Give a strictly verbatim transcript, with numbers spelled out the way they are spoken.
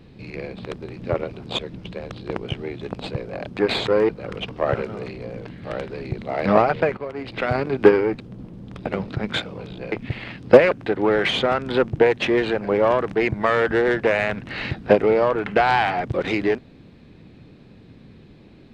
He uh, said that he thought under the circumstances it was real. He didn't say that. Just say that was part of the uh, part of the lie. No, I think what he's trying to do. I don't think so. Was, uh, they that we're sons of bitches and we ought to be murdered and that we ought to die, but he didn't.